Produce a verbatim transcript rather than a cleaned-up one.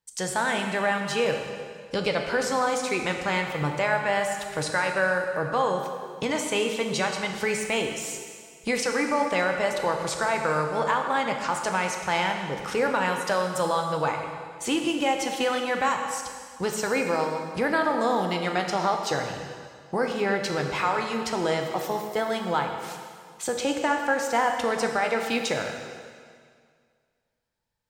It's designed around you. You'll get a personalized treatment plan from a therapist, prescriber, or both in a safe and judgment-free space. Your Cerebral therapist or prescriber will outline a customized plan with clear milestones along the way, so you can get to feeling your best. With Cerebral, you're not alone in your mental health journey. We're here to empower you to live a fulfilling life. So take that first step towards a brighter future.